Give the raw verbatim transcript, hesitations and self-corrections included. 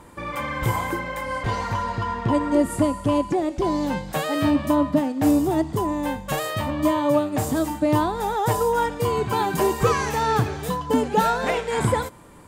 Hanya sekedar tanpa banyu mata, nyawang sampean wani bagi cinta tegane sampai